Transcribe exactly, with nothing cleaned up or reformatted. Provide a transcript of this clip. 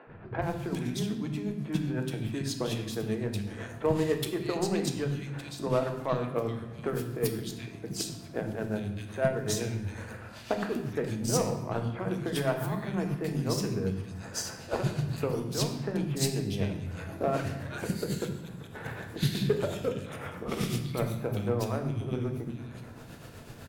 Pastor, would you, would you do this? And she's explaining to me, and told me it, it's only just the latter part of Thursday and, and then Saturday. And I couldn't say no. I was trying to figure out, how can I say no to this? Uh, so don't send Jane again. Uh, but uh, no, I'm really looking